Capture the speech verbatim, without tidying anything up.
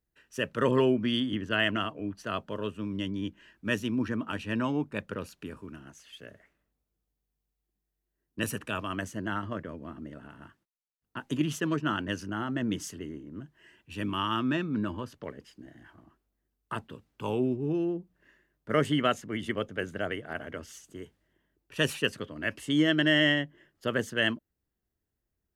se prohloubí i vzájemná úcta a porozumění mezi mužem a ženou ke prospěchu nás všech. Nesetkáváme se náhodou, má milá. A i když se možná neznáme, myslím, že máme mnoho společného. A to touhu prožívat svůj život ve zdraví a radosti. Přes všecko to nepříjemné, co ve svém